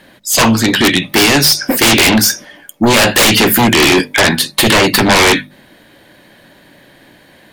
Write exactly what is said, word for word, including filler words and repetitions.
Songs included Beers, Feelings, We Are Deja Voodoo, and Today Tomorrow.